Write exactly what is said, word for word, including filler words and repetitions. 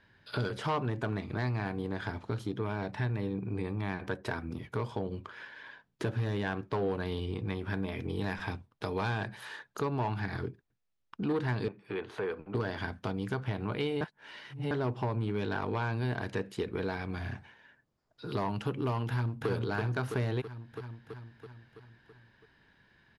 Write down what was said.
เออชอบในตำแหน่งหน้างานนี้นะครับก็คิดว่าถ้าในเนื้องานประจำเนี่ยก็คงจะพยายามโตในในแผนกนี้แหละครับแต่ว่าก็มองหาลู่ทางอื่นๆเสริมด้วยครับตอนนี้ก็แผนว่าเอ๊ะถ้าเราพอมีเวลาว่างก็อาจจะเจียดเวลามาลองทดลองทำเปิดร้านกาแฟเล็ก